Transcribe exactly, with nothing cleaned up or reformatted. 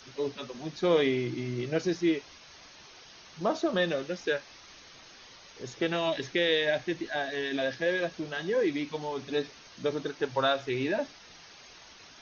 me está gustando mucho y, y no sé si... Más o menos, no sé. Es que no, es que hace, eh, la dejé de ver hace un año y vi como tres, dos o tres temporadas seguidas.